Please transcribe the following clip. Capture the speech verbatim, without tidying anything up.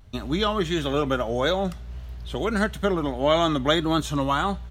We always use a little bit of oil, so it wouldn't hurt to put a little oil on the blade once in a while.